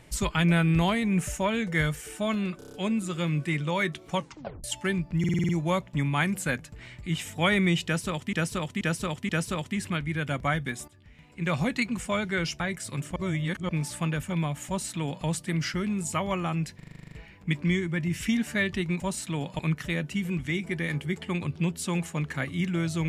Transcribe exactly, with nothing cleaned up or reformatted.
zu einer neuen Folge von unserem Deloitte Podcast Sprint New Work, New Mindset. Ich freue mich, dass du auch die, dass du auch die, dass du auch die, dass du auch diesmal wieder dabei bist. In der heutigen Folge Spikes und Folge Jürgens von der Firma Vossloh aus dem schönen Sauerland mit mir über die vielfältigen Vossloh und kreativen Wege der Entwicklung und Nutzung von K I-Lösungen